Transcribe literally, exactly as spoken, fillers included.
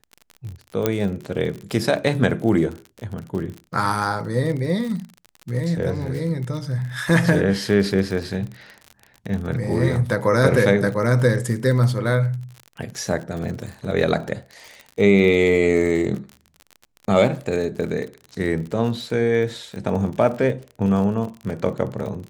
Estoy entre... Quizá es Mercurio, es Mercurio. Ah, bien, bien. Bien, Sí, estamos sí, bien entonces. sí, sí, sí, sí, sí, es Bien, Mercurio. te acordaste, te Perfecto, acordaste del sistema solar. exactamente, la Vía Láctea. Eh, a ver, te, te- te- entonces estamos empate, uno a uno, me toca preguntar.